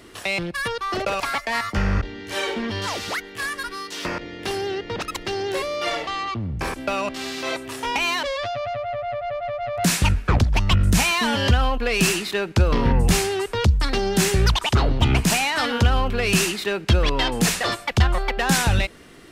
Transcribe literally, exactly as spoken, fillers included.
Have no place to go. Have no place to go, darling.